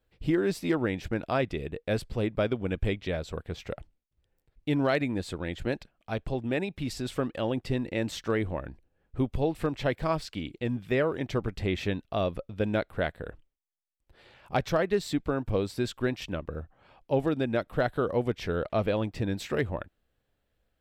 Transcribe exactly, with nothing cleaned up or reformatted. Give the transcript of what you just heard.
Here is the arrangement I did as played by the Winnipeg Jazz Orchestra. In writing this arrangement, I pulled many pieces from Ellington and Strayhorn, who pulled from Tchaikovsky in their interpretation of The Nutcracker. I tried to superimpose this Grinch number over the Nutcracker Overture of Ellington and Strayhorn.